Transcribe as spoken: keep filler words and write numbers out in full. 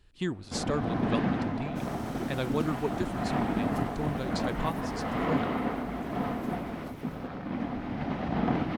Here was a startling development indeed, and I wondered what difference it would make from Thorndyke's hypothesis of crime.